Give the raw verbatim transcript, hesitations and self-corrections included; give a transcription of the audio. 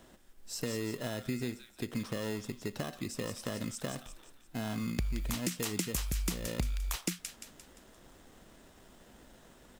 So uh, these are the controls at the top. You see a start and stop. Um, you can also adjust uh,